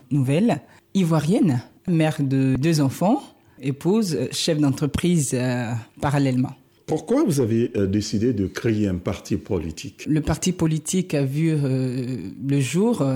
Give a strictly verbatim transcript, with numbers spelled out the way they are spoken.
nouvelle, ivoirienne, mère de deux enfants, épouse, chef d'entreprise euh, parallèlement. Pourquoi vous avez euh, décidé de créer un parti politique ? Le parti politique a vu euh, le jour euh,